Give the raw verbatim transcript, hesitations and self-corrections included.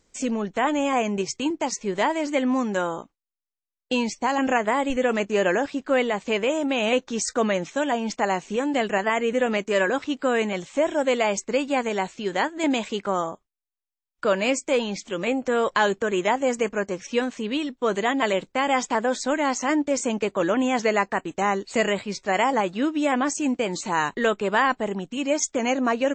simultánea en distintas ciudades del mundo. Instalan radar hidrometeorológico en la C D M X. Comenzó la instalación del radar hidrometeorológico en el Cerro de la Estrella de la Ciudad de México. Con este instrumento, autoridades de protección civil podrán alertar hasta dos horas antes en qué colonias de la capital se registrará la lluvia más intensa. Lo que va a permitir es tener mayor